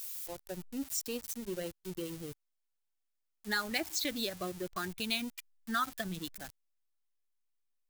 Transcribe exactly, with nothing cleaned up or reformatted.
और complete states में divide की गई है। Now let's study about the continent north America.